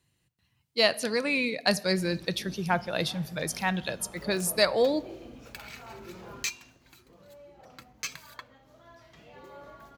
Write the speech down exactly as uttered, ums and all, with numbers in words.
Yeah, it's a really, I suppose, a, a tricky calculation for those candidates because they're all